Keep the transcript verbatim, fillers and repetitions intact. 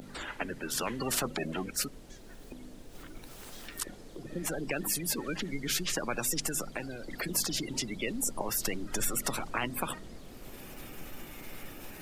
eine besondere Verbindung zu... Das ist eine ganz süße, ulkige Geschichte, aber dass sich das eine künstliche Intelligenz ausdenkt, das ist doch einfach